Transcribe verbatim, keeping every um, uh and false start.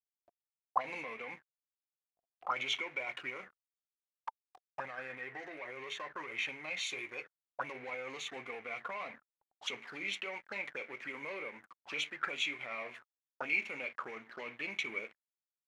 on the modem, I just go back here, and I enable the wireless operation, and I save it, and the wireless will go back on. So please don't think that with your modem, just because you have an Ethernet cord plugged into it,